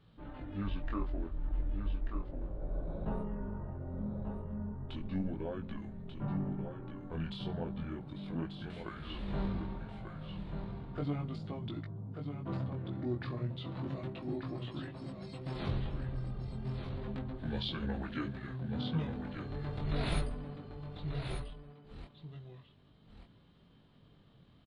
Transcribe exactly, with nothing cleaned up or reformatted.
Use it carefully. Use it carefully. To do what I do. To do what I do. I need some idea of the threat you face. As I understand it, as I understand it, we're trying to prevent World War Three. I'm not saying Armageddon here. I'm not saying Armageddon here. Something worse. Something worse.